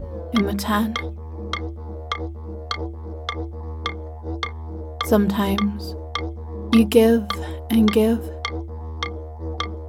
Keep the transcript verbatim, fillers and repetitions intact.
in the ten. Sometimes you give and give,